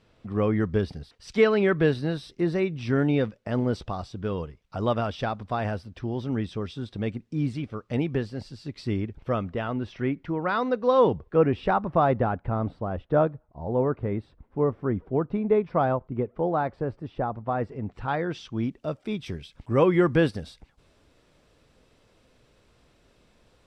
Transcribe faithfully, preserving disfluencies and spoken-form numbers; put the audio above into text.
grow your business. Scaling your business is a journey of endless possibility. I love how Shopify has the tools and resources to make it easy for any business to succeed, from down the street to around the globe. Go to shopify.com slash Doug, all lowercase, for a free fourteen-day trial to get full access to Shopify's entire suite of features. Grow your business.